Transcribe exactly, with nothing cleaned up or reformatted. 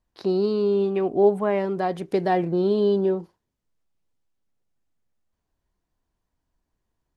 Quinho, ou vai andar de pedalinho.